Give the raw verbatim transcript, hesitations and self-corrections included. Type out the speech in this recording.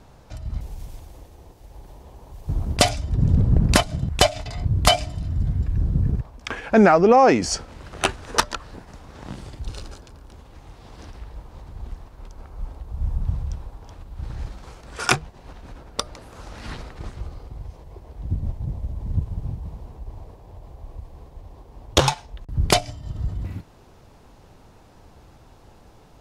And now the lies.